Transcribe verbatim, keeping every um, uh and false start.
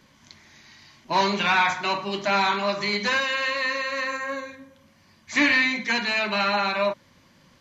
Ondrášno putáno zide, širinke del maro,